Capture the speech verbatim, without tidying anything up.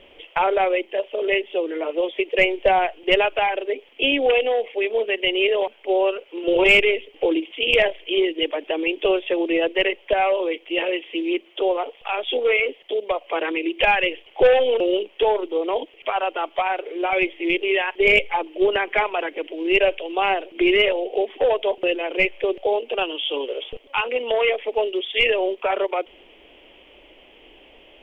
a la Veta Soler sobre las dos y treinta de la tarde y bueno, fuimos detenidos por mujeres policías y el Departamento de Seguridad del Estado vestidas de civil todas, a su vez turbas paramilitares con un tordo, ¿no?, para tapar la visibilidad de alguna cámara que pudiera tomar video o fotos del arresto contra nosotros. Ángel Moya fue conducido en un carro